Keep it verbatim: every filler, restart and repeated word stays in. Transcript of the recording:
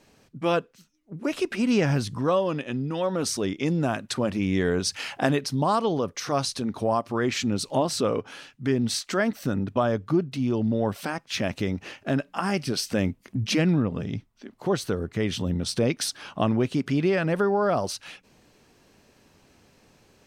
But Wikipedia has grown enormously in that twenty years, and its model of trust and cooperation has also been strengthened by a good deal more fact-checking. And I just think generally, of course, there are occasionally mistakes on Wikipedia and everywhere else,